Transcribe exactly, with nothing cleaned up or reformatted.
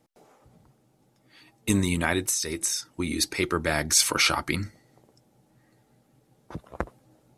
In the United States, we use paper bags for shopping.